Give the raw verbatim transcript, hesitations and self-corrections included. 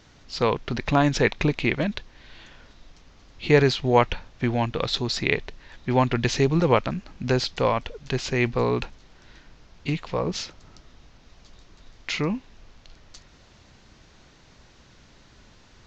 So to the client-side click event, here is what we want to associate. We want to disable the button. This dot disabled equals true.